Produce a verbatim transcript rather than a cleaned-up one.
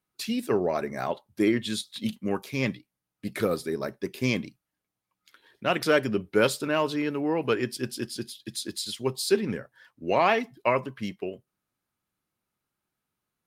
teeth are rotting out. They just eat more candy because they like the candy. Not exactly the best analogy in the world, but it's it's it's it's it's it's just what's sitting there. Why are the people